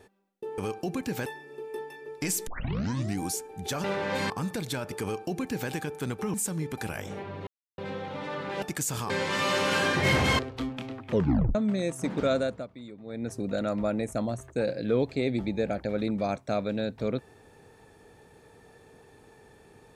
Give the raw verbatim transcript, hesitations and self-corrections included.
ඔබට S news අන්තර්ජාතිකව ඔබට වැදගත් වන ප්‍රවෘත්ති සමීප කරයි. ටික සහ මේ සිකුරාදාත් අපි යොමු වෙන්න සූදානම් වන්නේ සමස්ත ලෝකයේ විවිධ රටවලින් වාර්තා වන තොරතුරු